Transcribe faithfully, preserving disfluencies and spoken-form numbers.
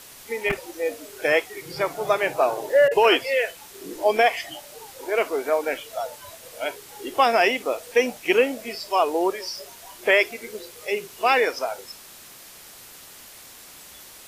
Eminentemente técnico, isso é fundamental. Dois, honesto. Primeira coisa é a honestidade. Né? E Parnaíba tem grandes valores técnicos em várias áreas.